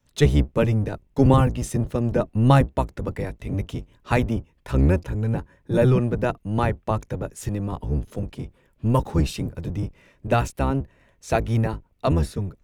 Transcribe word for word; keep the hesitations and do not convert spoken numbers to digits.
ꯆꯍꯤ ꯄꯔꯤꯡꯗ ꯀꯨꯃꯥꯔꯒꯤ ꯁꯤꯟꯐꯝꯗ ꯃꯥꯏ ꯄꯥꯛꯇꯕ ꯀꯌꯥ ꯊꯦꯡꯅꯈꯤ ꯍꯥꯏꯗꯤ ꯊꯪꯅ ꯊꯪꯅꯅ ꯂꯂꯣꯟꯕꯗ ꯃꯥꯏ ꯄꯥꯛꯇꯕ ꯁꯤꯅꯦꯃꯥ ꯑꯍꯨꯝ ꯐꯣꯡꯈꯤ, ꯃꯈꯣꯏꯁꯤꯡ ꯑꯗꯨꯗꯤ ꯗꯥꯁ꯭ꯇꯥꯟ, ꯁꯥꯒꯤꯅꯥ ꯑꯃꯁꯨꯡ